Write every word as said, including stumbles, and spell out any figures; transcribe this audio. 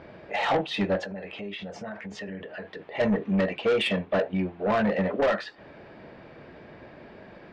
helps you, that's a medication. It's not considered a dependent medication, but you want it and it works.